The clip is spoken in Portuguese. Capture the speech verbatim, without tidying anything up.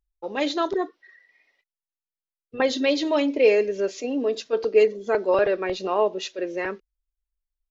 Mas não pra, mas mesmo entre eles, assim, muitos portugueses agora, mais novos, por exemplo.